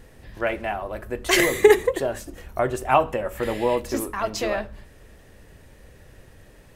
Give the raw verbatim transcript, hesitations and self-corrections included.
right now. Like the two of you just are just out there for the world to just out enjoy. Here.